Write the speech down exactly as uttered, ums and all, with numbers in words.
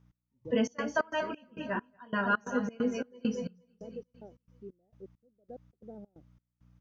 presenta una crítica a la base del socialismo.